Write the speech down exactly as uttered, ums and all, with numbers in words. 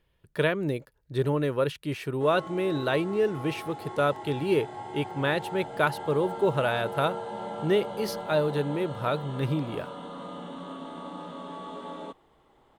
Kramnik, जिन्होंने वर्ष की शुरुआत में लाइनियल विश्व खिताब के लिए एक मैच में कास्परोव को हराया था, ने इस आयोजन में भाग नहीं लिया।